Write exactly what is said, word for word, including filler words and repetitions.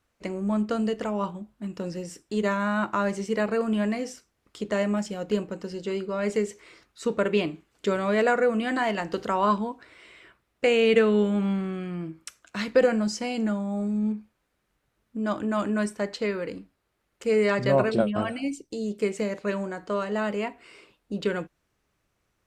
Tengo un montón de trabajo, entonces ir a, a veces ir a reuniones quita demasiado tiempo, entonces yo digo a veces súper bien, yo no voy a la reunión, adelanto trabajo, pero, mm, ay, pero no sé, no, no, no, no está chévere que hayan No, claro. reuniones y que se reúna toda el área y yo no.